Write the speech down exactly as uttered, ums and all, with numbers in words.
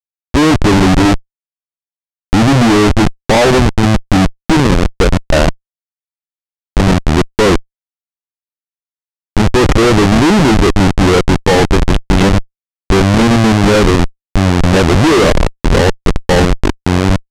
never hear of.